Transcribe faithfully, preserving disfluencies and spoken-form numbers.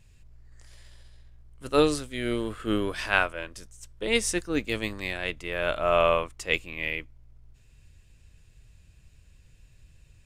For those of you who haven't, it's basically giving the idea of taking a